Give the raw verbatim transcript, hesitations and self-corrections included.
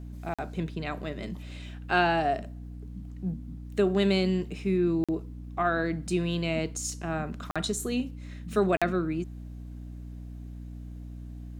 uh, pimping out women. Uh, the women who are doing it um, consciously for whatever reason